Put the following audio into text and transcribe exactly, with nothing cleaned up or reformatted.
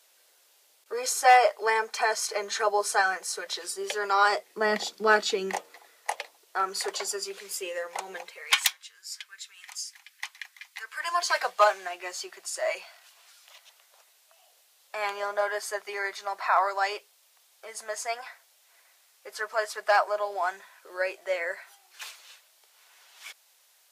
Reset, lamp test, and trouble silence switches. These are not latch latching um, switches, as you can see. They're momentary switches, which means they're pretty much like a button, I guess you could say. And you'll notice that the original power light is missing. It's replaced with that little one right there.